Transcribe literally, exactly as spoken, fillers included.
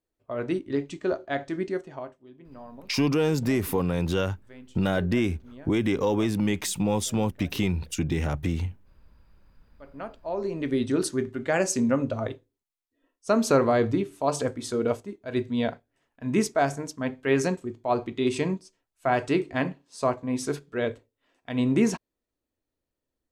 or the electrical activity of the heart will be normal. Children's Day for Naija na day where they always make small small pikin to dey happy. But not all the individuals with Brugada syndrome die. Some survive the first episode of the arrhythmia, and these patients might present with palpitations, fatigue, and shortness of breath. And in these